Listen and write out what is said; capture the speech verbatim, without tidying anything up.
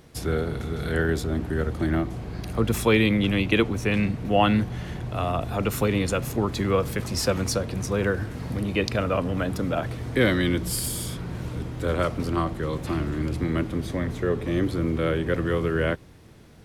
The, the areas I think we got to clean up. How deflating, you know, you get it within one. Uh, how deflating is that four two uh, fifty-seven seconds later when you get kind of that momentum back? Yeah, I mean, it's that happens in hockey all the time. I mean, there's momentum swings throughout games, and uh, you got to be able to react.